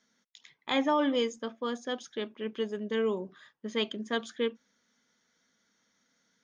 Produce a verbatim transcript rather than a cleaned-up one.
As always, the first subscript represents the row, the second subscript